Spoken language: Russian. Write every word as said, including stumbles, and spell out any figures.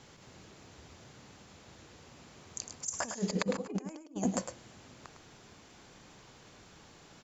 Скажи, ты тупой, да или нет?